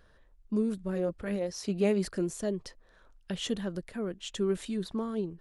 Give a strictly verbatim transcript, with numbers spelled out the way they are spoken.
Moved by your prayers, he gave his consent. I should have the courage to refuse mine.